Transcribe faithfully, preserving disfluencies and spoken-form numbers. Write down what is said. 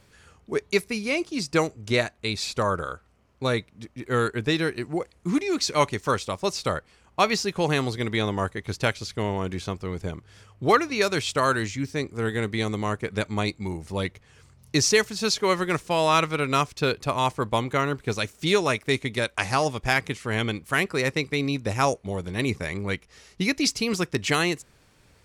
If the Yankees don't get a starter, like, or they don't, who do you, okay, first off, let's start. Obviously, Cole Hamels going to be on the market because Texas is going to want to do something with him. What are the other starters you think that are going to be on the market that might move? Like, is San Francisco ever going to fall out of it enough to, to offer Bumgarner? Because I feel like they could get a hell of a package for him, and frankly, I think they need the help more than anything. Like, you get these teams like the Giants.